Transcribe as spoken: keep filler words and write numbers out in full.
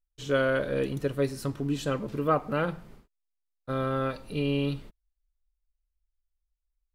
że interfejsy są publiczne albo prywatne i